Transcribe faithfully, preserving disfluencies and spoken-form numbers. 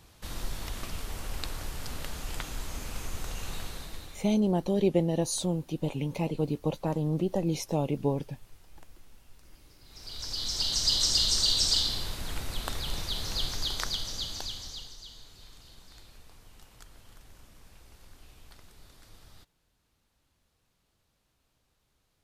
Sei animatori vennero assunti per l'incarico di portare in vita gli storyboard.